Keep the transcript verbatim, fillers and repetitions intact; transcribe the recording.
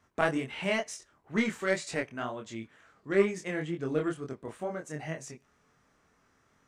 by the enhanced refresh technology Raze Energy delivers with a performance-enhancing